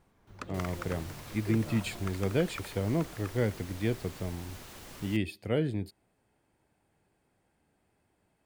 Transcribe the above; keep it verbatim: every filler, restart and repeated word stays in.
а, прям идентичные задачи, все равно какая-то где-то там есть разница.